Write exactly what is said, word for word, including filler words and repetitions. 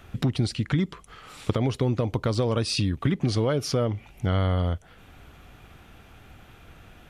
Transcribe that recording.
путинский клип, потому что он там показал Россию. Клип называется